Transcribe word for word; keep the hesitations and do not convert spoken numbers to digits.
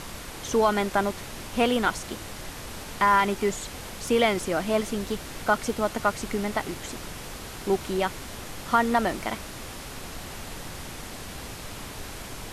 Suomentanut Heli Naski. Äänitys Silensio Helsinki kaksituhattakaksikymmentäyksi. Lukija Hanna Mönkärä.